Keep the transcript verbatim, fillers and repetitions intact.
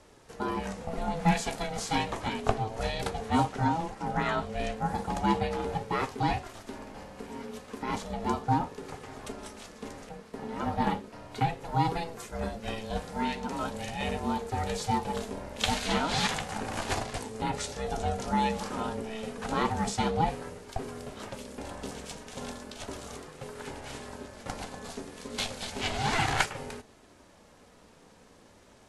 We're doing basically the same thing. We'll weave the Velcro around the vertical webbing on the back plate. Fasten the Velcro. And now we're going to take the webbing through the lift ring on the eighty-one thirty-seven get down. Next through the lift ring on the ladder assembly.